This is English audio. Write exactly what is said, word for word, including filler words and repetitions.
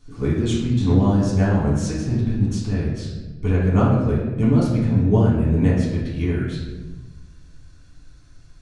This region lies now in six independent states, but economically, it must become one in the next fifty years.